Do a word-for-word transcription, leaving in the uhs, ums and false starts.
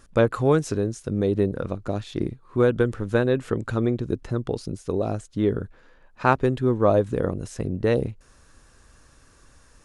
By a coincidence, the maiden of Akashi, who had been prevented from coming to the temple since the last year, happened to arrive there on the same day.